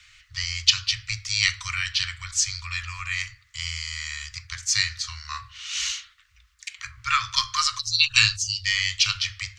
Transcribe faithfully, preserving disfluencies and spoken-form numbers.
di ChatGPT e correggere quel singolo errore eh, di per sé, insomma. Però co- cosa, cosa ne pensi di ChatGPT?